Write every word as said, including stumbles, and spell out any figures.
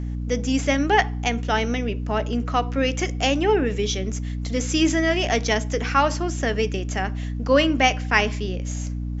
The December employment report incorporated annual revisions to the seasonally adjusted household survey data going back five years.